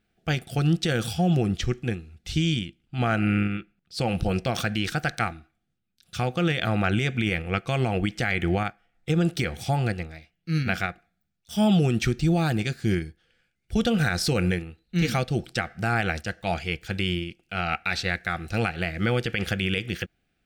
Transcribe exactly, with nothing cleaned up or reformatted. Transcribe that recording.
ไปค้นเจอข้อมูลชุดหนึ่งที่มันส่งผลต่อคดีฆาตกรรมเขาก็เลยเอามาเรียบเรียงแล้วก็ลองวิจัยดูว่าเอ๊ะมันเกี่ยวข้องกันยังไงนะครับข้อมูลชุดที่ว่านี้ก็คือผู้ต้องหาส่วนหนึ่งที่เขาถูกจับได้หลังจากก่อเหตุคดีอาชญากรรมทั้งหลายแหล่ไม่ว่าจะเป็นคดีเล็กหรือ